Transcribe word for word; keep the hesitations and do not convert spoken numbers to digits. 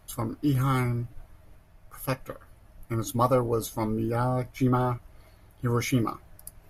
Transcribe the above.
from Ehime Prefecture, and his mother was from Miyajima, Hiroshima.